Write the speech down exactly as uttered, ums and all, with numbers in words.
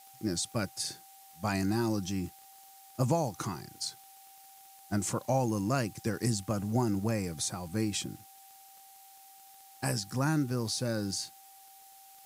but by analogy, of all kinds. And for all alike, there is but one way of salvation. As Glanville says,